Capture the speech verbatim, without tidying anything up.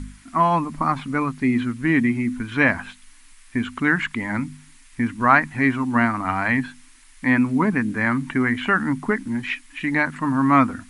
all the possibilities of beauty he possessed, his clear skin, his bright hazel brown eyes, and wedded them to a certain quickness she got from her mother.